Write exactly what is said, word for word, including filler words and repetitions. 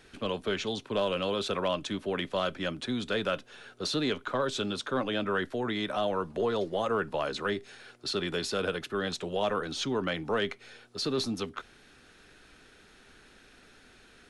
Officials put out a notice at around two forty-five p m Tuesday that the city of Carson is currently under a forty-eight hour boil water advisory. The city, they said, had experienced a water and sewer main break. The citizens of